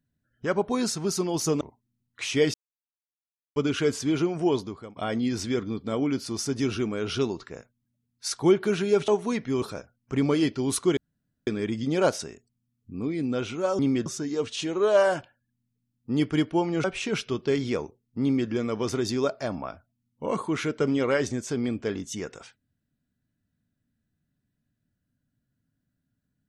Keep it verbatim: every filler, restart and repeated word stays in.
Я по пояс высунулся на... К счастью, подышать свежим воздухом, а не извергнуть на улицу содержимое желудка. Сколько же я вчера выпил при моей-то ускоренной регенерации? Ну и нажал, немедленно я вчера... Не припомню вообще, что-то ел, немедленно возразила Эмма. Ох уж это мне разница менталитетов.